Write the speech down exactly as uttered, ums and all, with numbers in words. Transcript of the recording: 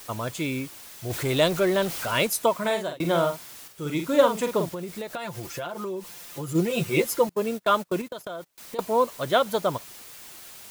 कामाची मुखेल्यांकडल्यान कांयच तोखणाय जाली ना, तरीकय आमचे कंपनींतले कांय हुशार लोक अजूनय हेच कंपनींत काम करीत आसात तें पळोवन अजाप जाता म्हाका.